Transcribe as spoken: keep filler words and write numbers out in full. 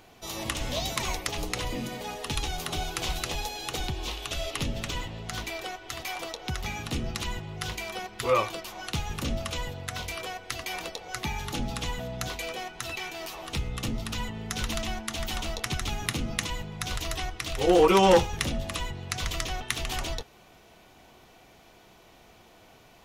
뭐야? 오, 어려워.